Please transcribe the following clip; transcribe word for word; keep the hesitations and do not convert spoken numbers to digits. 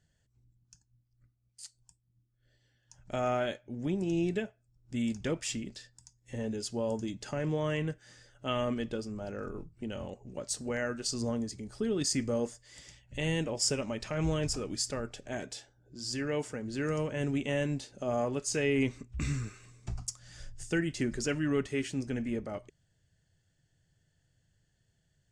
Uh, we need the dope sheet and as well the timeline. Um, it doesn't matter, you know, what's where, just as long as you can clearly see both. And I'll set up my timeline so that we start at zero, frame zero, and we end, uh, let's say, thirty-two, because every rotation is going to be about